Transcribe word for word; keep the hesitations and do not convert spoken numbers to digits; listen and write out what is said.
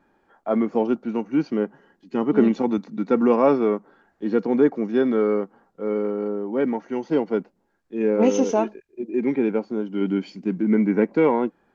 à me forger de plus en plus, mais j'étais un peu comme une Ouais. sorte de, de table rase euh, et j'attendais qu'on vienne euh, euh, ouais, m'influencer en fait. Et, Ouais, c'est euh, et, ça. et- et donc il y a des personnages de, de films, même des acteurs, hein,